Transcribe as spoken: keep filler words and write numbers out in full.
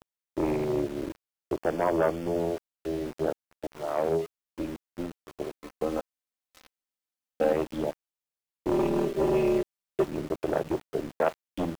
eh, estamos hablando de relacionado con la aérea, eh, teniendo Pelayo Azul,